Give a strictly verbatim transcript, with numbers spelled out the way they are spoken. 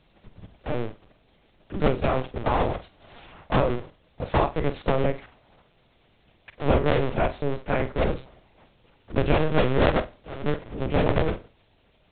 and goes down to the bowels. Um, esophagus, stomach, liver, intestines, pancreas, the genital, the genital